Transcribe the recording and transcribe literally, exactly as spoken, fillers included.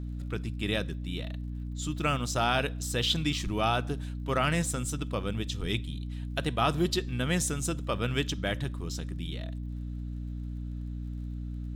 प्रतिक्रिया दी है। सूत्रां अनुसार सैशन की शुरुआत पुराने संसद भवन विच होएगी अते बाद विच नवें संसद भवन विच बैठक हो सकती है।